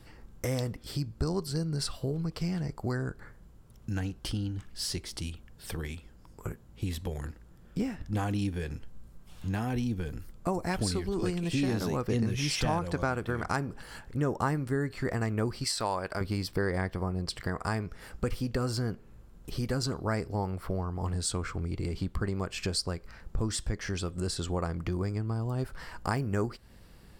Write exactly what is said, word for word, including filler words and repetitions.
And he builds in this whole mechanic where... nineteen sixty-three. What? He's born. Yeah. Not even... Not even. Oh, absolutely, like, in the shadow of it. And he's talked about it very much. I'm, no, I'm very curious, and I know he saw it. He's very active on Instagram. I'm, but he doesn't. He doesn't write long form on his social media. He pretty much just like posts pictures of this is what I'm doing in my life. I know